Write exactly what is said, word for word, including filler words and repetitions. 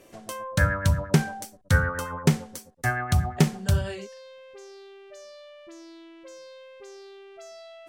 At night,